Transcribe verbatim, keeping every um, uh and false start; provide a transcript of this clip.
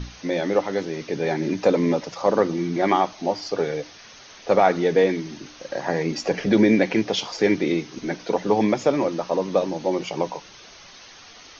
ما يعملوا حاجة زي كده. يعني انت لما تتخرج من جامعة في مصر آه، تبع اليابان، هيستفيدوا منك انت شخصيا بايه؟ انك تروح لهم مثلا، ولا خلاص بقى الموضوع ملوش علاقة؟